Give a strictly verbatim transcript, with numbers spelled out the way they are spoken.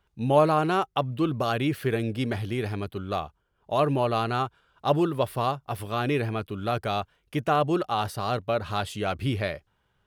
مولانا عبد الباری فرنگی محلیؒ اور مولانا ابو الوفا افغانیؒ کا کتاب الآثار پر حاشیہ بھی ہے۔